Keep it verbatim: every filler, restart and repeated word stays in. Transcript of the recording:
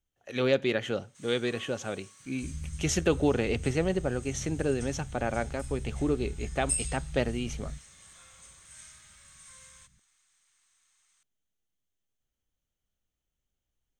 Le voy a pedir ayuda, le voy a pedir ayuda a Sabri. ¿Qué se te ocurre? Especialmente para lo que es centro de mesas para arrancar, porque te juro que está, está perdidísima.